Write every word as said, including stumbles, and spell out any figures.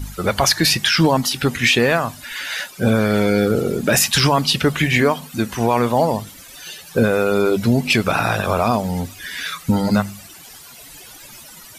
bah parce que c'est toujours un petit peu plus cher, euh, bah c'est toujours un petit peu plus dur de pouvoir le vendre. Euh, donc bah voilà, on, on a